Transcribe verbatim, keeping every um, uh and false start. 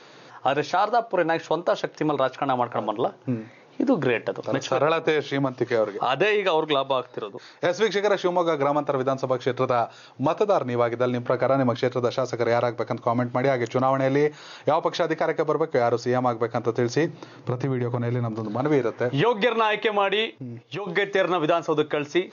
ಆದ್ರೆ ಶಾರದಾಪುರ ಏನಾಗಿ ಸ್ವಂತ ಶಕ್ತಿ ಮೇಲೆ ರಾಜಕಾರಣ ಮಾಡ್ಕೊಂಡ್ ಬಂದ್ಲ, ಇದು ಗ್ರೇಟ್. ಅದು ಸರಳತೆ, ಶ್ರೀಮಂತಿಕೆ ಅವ್ರಿಗೆ, ಅದೇ ಈಗ ಅವ್ರಿಗೆ ಲಾಭ ಆಗ್ತಿರೋದು. ಎಸ್ ವೀಕ್ಷಕರ, ಶಿವಮೊಗ್ಗ ಗ್ರಾಮಾಂತರ ವಿಧಾನಸಭಾ ಕ್ಷೇತ್ರದ ಮತದಾರ ನೀವಾಗಿದ್ದಲ್ಲಿ ನಿಮ್ಮ ಪ್ರಕಾರ ನಿಮ್ಮ ಕ್ಷೇತ್ರದ ಶಾಸಕರು ಯಾರಾಗಬೇಕಂತ ಕಾಮೆಂಟ್ ಮಾಡಿ. ಹಾಗೆ ಚುನಾವಣೆಯಲ್ಲಿ ಯಾವ ಪಕ್ಷ ಅಧಿಕಾರಕ್ಕೆ ಬರಬೇಕು, ಯಾರು ಸಿಎಂ ಆಗ್ಬೇಕಂತ ತಿಳಿಸಿ. ಪ್ರತಿ ವಿಡಿಯೋ ಕೊನೆಯಲ್ಲಿ ನಮ್ದೊಂದು ಮನವಿ ಇರುತ್ತೆ, ಯೋಗ್ಯರನ್ನ ಆಯ್ಕೆ ಮಾಡಿ ಯೋಗ್ಯತೆಯರನ್ನ ವಿಧಾನಸೌಧಕ್ಕೆ ಕಳಿಸಿ.